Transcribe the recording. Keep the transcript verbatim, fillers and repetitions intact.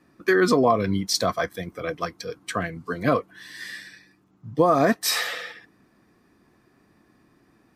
there is a lot of neat stuff, I think, that I'd like to try and bring out. But